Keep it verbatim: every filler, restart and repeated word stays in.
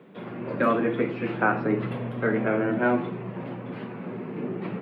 Skeleton fixtures cost like thirty-five hundred pounds.